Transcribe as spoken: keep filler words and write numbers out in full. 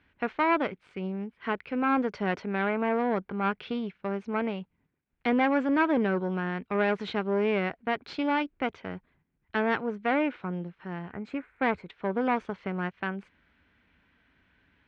Her father, it seems, had commanded her to marry my lord the Marquis for his money, and there was another nobleman, or else a chevalier, that she liked better, and that was very fond of her, and she fretted for the loss of him, I fancy.